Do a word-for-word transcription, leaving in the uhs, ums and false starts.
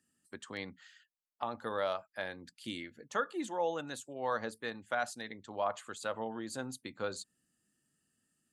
between Ankara and Kyiv. Turkey's role in this war has been fascinating to watch for several reasons, because